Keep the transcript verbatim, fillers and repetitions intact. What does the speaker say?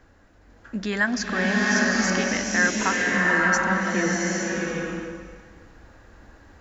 Geylang Square is a cityscape at Farrer Park in Balestier Hill.